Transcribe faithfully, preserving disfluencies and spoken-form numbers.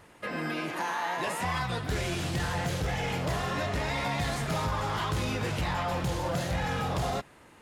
Let's have a great night on the dance floor. I'll be the cowboy.